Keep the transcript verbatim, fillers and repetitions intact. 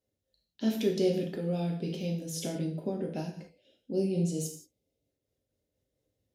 After David Garrard became the starting quarterback, Williams'